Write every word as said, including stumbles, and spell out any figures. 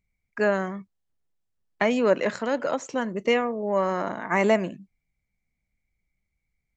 آه، ايوه الاخراج اصلا بتاعه آه، عالمي.